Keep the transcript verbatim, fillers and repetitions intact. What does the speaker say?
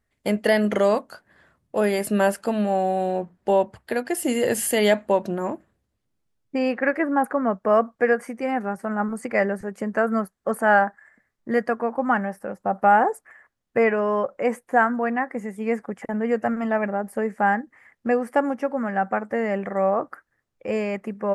¿Entra en rock o es más como pop? Creo que sí, es- sería pop, ¿no? Sí, creo que es más como pop, pero sí tienes razón, la música de los ochentas nos, o sea, le tocó como a nuestros papás, pero es tan buena que se sigue escuchando. Yo también, la verdad, soy fan. Me gusta mucho como la parte del rock, eh, tipo